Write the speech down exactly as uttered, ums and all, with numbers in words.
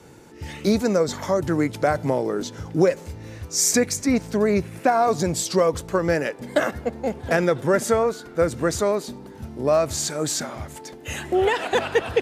Even those hard-to-reach back molars with sixty-three thousand strokes per minute. And the bristles, those bristles, love so soft. No.